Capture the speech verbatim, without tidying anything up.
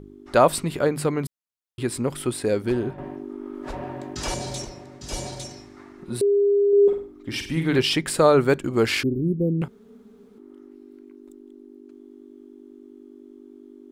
Ich darf es nicht einsammeln, ich es noch so sehr will. So. Gespiegeltes Schicksal wird überschrieben.